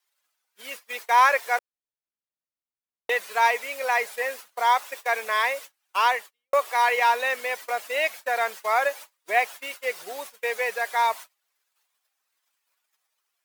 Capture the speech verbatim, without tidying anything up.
ई स्वीकार कर driving licence प्राप्त करनाय आरटीओ कार्यालय में प्रत्येक चरण पर व्यक्ति के घूस देवे जका